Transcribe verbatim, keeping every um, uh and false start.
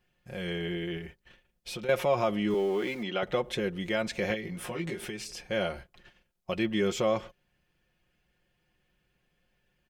Øh, så derfor har vi jo egentlig lagt op til, at vi gerne skal have en folkefest her. Og det bliver så